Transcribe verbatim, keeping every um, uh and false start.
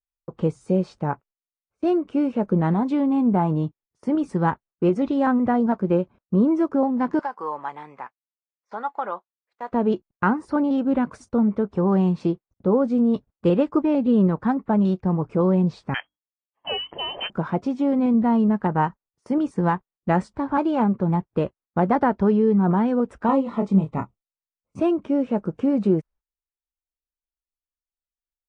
結成した。せんきゅうひゃくななじゅうねんだいにスミスはウェズリアン大学で民族音楽学を学んだ。その頃、再びアンソニー・ブラクストンと共演し、同時にデレク・ベイリーのカンパニーとも共演した。はちじゅうねんだいなかば、スミスはラスタファリアンとなってワダダという名前を使い始めた。せんきゅうひゃくきゅうじゅう